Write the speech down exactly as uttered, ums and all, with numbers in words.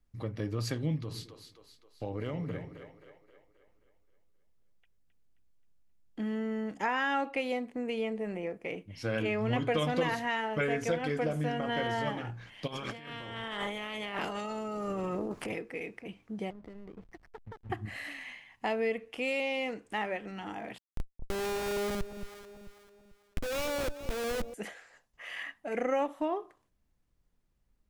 cincuenta y dos segundos. Pobre hombre. Mm, ah, ok, ya entendí, ya entendí, ok. O sea, el Que una muy persona, tontos ajá, o sea, que piensa una que es la misma persona persona, todo el tiempo. ya, ya, ya, oh, ok, ok, ok, ya entendí. A ver, ¿qué? A ver, no, a ver. Rojo